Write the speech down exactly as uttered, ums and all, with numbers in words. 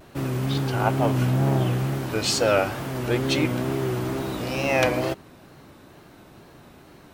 the top of this uh, big Jeep, and